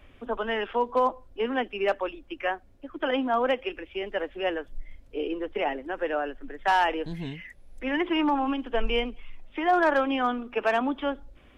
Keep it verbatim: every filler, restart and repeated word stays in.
Vamos a poner el foco en una actividad política, que es justo a la misma hora que el presidente recibe a los eh, industriales, ¿no? Pero a los empresarios. Uh-huh. Pero en ese mismo momento también se da una reunión que para muchos